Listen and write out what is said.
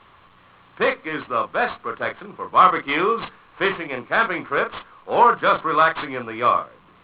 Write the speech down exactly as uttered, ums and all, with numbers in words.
Pick is the best protection for barbecues, fishing and camping trips, or just relaxing in the yard.